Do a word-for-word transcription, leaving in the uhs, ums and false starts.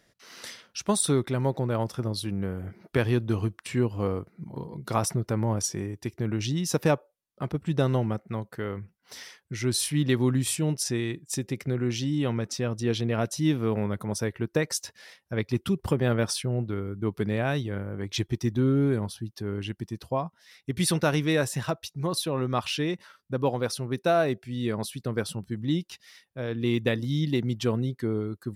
Je pense euh, clairement qu'on est rentré dans une euh, période de rupture euh, grâce notamment à ces technologies. Ça fait à- un peu plus d'un an maintenant que je suis l'évolution de ces, de ces technologies en matière d'I A générative. On a commencé avec le texte, avec les toutes premières versions de, d'OpenAI, euh, avec G P T deux et ensuite euh, G P T trois. Et puis, ils sont arrivés assez rapidement sur le marché, d'abord en version bêta et puis ensuite en version publique. Euh, les D A L L-E, les Midjourney que, que